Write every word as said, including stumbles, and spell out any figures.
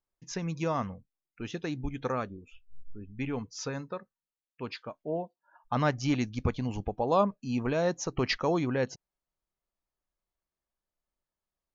медиану. То есть это и будет радиус. То есть берем центр, точка О, она делит гипотенузу пополам и является, точка О является